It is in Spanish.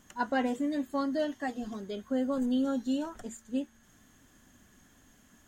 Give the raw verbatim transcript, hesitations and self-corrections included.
Aparece en el fondo del callejón del juego Neo Geo Street.